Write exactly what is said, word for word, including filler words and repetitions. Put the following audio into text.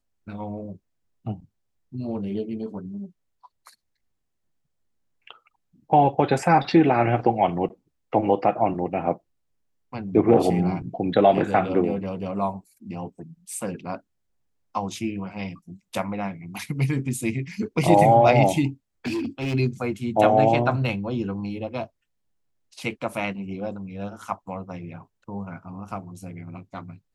แล้วอืมโมไหนเยอะพี่ไม่ควรพอพอจะทราบชื่อร้านไหมครับตรงอ่อนนุชตรงโลตัสอ่อนนุชนะครับมันโอเคเดี๋ยวเผื่อผมละผมจะลองเดี๋ยวเดี๋ยวไปสั่งดูเดี๋ยวเดี๋ยวเดี๋ยวเดี๋ยวลองเดี๋ยวผมเสิร์ชแล้วเอาชื่อมาให้ผมจำไม่ได้เหมือนกันไม่ไม่ได้ไปซื้อไม่อ๋อได้ดึงไปทีไม่ได้ดึงไปทีอ๋อจำได้แค่ตำแหน่งว่าอยู่ตรงนี้แล้วก็เช็คกาแฟนอีกทีว่าตรงนี้แล้วก็ขับมอเตอร์ไซค์เดียวโทรหาเขาก็ขับมอเตอร์ไซค์ไปแล้วกลับมา